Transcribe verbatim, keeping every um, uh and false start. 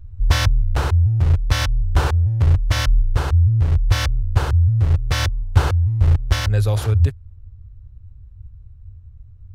And there's also a different